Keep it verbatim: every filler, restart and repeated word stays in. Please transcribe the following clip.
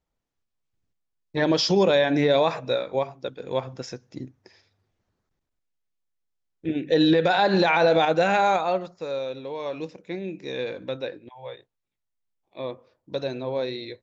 هي مشهورة يعني، هي واحدة واحدة ب- واحدة ستين. مم. اللي بقى اللي على بعدها ارت، اللي هو لوثر كينج، آه، بدأ ان هو ي- اه بدأ ان هو